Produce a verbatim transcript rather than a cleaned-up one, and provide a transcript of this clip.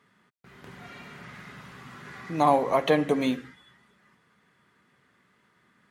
Now attend to me.